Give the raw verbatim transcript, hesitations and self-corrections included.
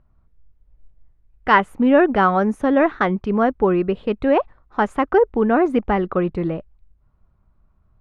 কাশ্মীৰৰ গাঁও অঞ্চলৰ শান্তিময় পৰিৱেশেটোৱে সঁচাকৈ পুনৰ জীপাল কৰি তোলে।